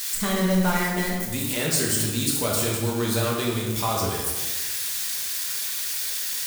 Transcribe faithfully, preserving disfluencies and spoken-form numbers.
kind of environment? The answers to these questions were resoundingly positive.